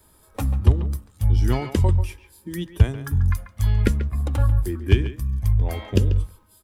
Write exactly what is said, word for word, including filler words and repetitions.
Donc, Juan croque huitaine, fait des rencontres.